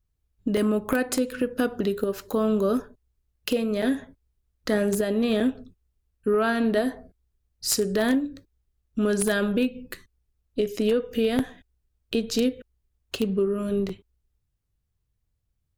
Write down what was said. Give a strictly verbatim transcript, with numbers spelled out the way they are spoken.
Democratic Republic of Congo, Kenya, Tanzania, Rwanda, Sudan, Mozambique, Ethiopia, Egypt ki Burundi.